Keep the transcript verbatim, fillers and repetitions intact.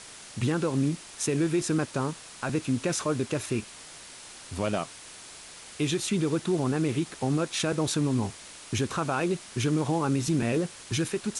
Bien dormi, s'est levé ce matin, avec une casserole de café. Voilà. Et je suis de retour en Amérique en mode chat en ce moment. Je travaille, je me rends à mes emails, je fais toutes